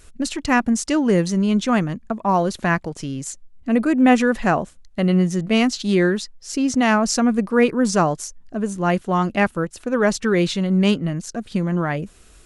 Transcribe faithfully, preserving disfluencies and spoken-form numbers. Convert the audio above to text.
Mister Tappan still lives in the enjoyment of all his faculties, and a good measure of health, and in his advanced years sees now some of the great results of his lifelong efforts for the restoration and maintenance of human rights.